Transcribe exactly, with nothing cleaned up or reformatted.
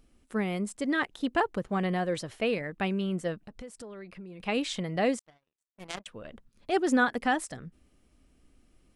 friends did not keep up with one another's affairs by means of epistolary communication in those days in Edgewood. It was not the custom.